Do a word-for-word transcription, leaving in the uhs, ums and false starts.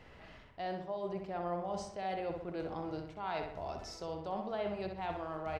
And hold the camera more steady or put it on the tripod. So don't blame your camera right